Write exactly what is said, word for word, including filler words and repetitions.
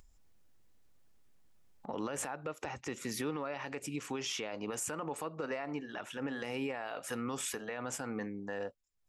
والله ساعات بفتح التلفزيون واي حاجه تيجي في وشي يعني، بس انا بفضل يعني الافلام اللي هي في النص، اللي هي مثلا من